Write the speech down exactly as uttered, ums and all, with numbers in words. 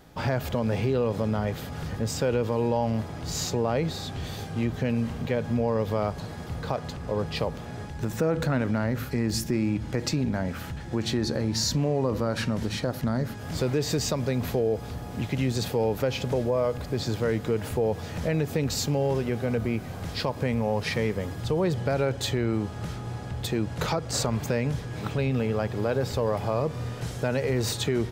Heft on the heel of the knife, instead of a long slice, you can get more of a cut or a chop. The third kind of knife is the petite knife, which is a smaller version of the chef knife. So this is something for, you could use this for vegetable work. This is very good for anything small that you're going to be chopping or shaving. It's always better to, to cut something cleanly, like lettuce or a herb, than it is to